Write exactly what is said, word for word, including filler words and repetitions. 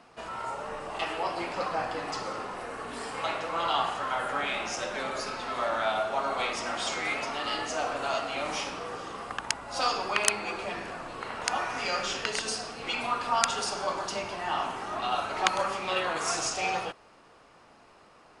And what we put back into it. Like the runoff from our drains that goes into our uh, waterways and our streams and then ends up in the, in the ocean. So the way we can pump the ocean is just be more conscious of what we're taking out. Uh, become more familiar with sustainable